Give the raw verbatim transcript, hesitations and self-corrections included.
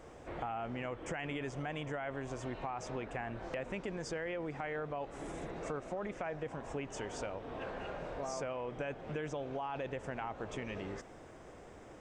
Um, you know, trying to get as many drivers as we possibly can. I think in this area we hire about f for forty-five different fleets or so. Wow. So that there's a lot of different opportunities.